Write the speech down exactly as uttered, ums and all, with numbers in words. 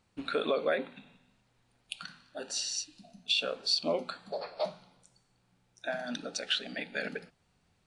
It could look like. Let's show the smoke, and let's actually make that a bit